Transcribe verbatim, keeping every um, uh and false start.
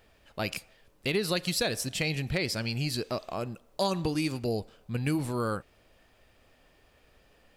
Like, it is, like you said, it's the change in pace. I mean, he's a, an unbelievable maneuverer.